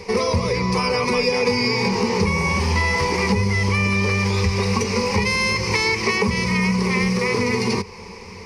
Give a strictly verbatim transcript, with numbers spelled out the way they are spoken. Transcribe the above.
Roy para Mayarín.